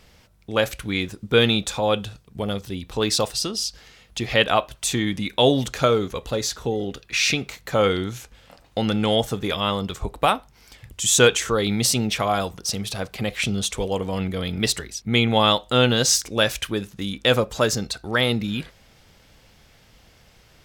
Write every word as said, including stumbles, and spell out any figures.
left with Bernie Todd, one of the police officers, to head up to the Old Cove, a place called Shink Cove on the north of the island of Hukba, to search for a missing child that seems to have connections to a lot of ongoing mysteries. Meanwhile, Ernest left with the ever-pleasant Randy